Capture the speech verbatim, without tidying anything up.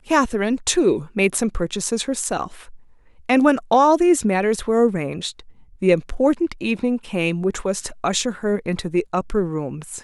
Catherine, too, made some purchases herself, and when all these matters were arranged, the important evening came which was to usher her into the upper rooms.